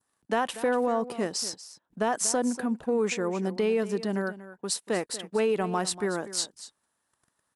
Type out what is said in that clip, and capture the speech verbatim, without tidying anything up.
That farewell kiss, that sudden composure when the day of the dinner was fixed, weighed on my spirits.